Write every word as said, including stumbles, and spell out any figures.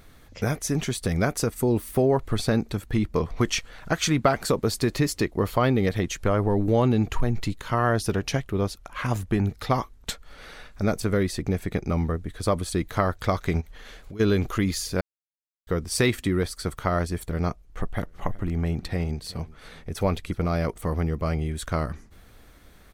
That's interesting. That's a full four percent of people, which actually backs up a statistic we're finding at H P I where one in twenty cars that are checked with us have been clocked. And that's a very significant number because obviously car clocking will increase uh, or the safety risks of cars if they're not pr- properly maintained. So it's one to keep an eye out for when you're buying a used car.